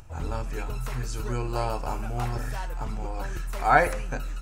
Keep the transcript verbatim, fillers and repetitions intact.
I love y'all. This is real love. Amor, amor. Alright?